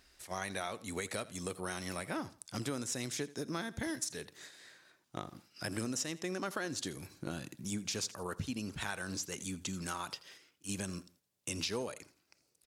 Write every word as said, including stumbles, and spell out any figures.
find out, you wake up, you look around, and you're like, oh, I'm doing the same shit that my parents did. Uh, I'm doing the same thing that my friends do. Uh, you just are repeating patterns that you do not even enjoy.